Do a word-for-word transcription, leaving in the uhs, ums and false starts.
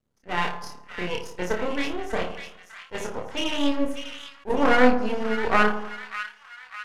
that creates physical things, like physical paintings, or you are